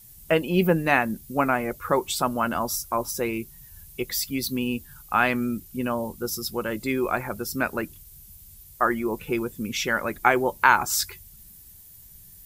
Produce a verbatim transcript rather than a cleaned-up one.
And even then, when I approach someone else, I'll say, excuse me, I'm, you know, this is what I do. I have this met, like, are you okay with me sharing? Like, I will ask.